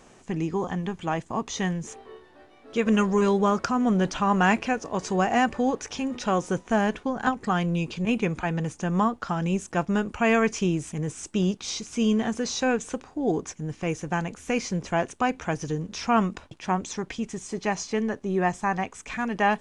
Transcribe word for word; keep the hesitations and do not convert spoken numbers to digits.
for legal end-of-life options. Given a royal welcome on the tarmac at Ottawa Airport, King Charles the Third will outline new Canadian Prime Minister Mark Carney's government priorities in a speech seen as a show of support in the face of annexation threats by President Trump. Trump's repeated suggestion that the U S annex Canada